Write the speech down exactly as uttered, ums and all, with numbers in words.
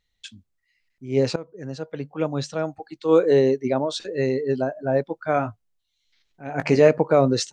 Y esa, en esa película muestra un poquito, eh, digamos, eh, la, la época, a- aquella época donde